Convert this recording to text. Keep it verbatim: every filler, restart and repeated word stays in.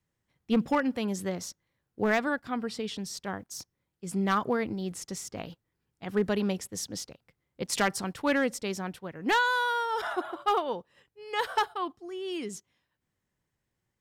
The important thing is this: wherever a conversation starts is not where it needs to stay. Everybody makes this mistake. It starts on Twitter, it stays on Twitter. No! No, please.